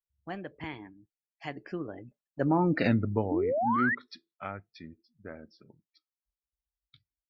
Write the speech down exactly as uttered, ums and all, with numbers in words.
When the pan had cooled, the monk and the boy looked at it dazzled.